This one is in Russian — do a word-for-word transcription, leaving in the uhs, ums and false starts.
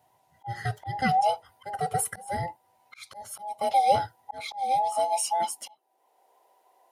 Махатма Ганди когда-то сказал, что санитария важнее независимости.